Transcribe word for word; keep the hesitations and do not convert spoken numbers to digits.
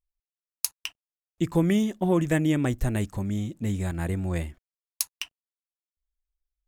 Ikũmi ũhũrithanie maita na ikũmi nĩ igana rĩmwe.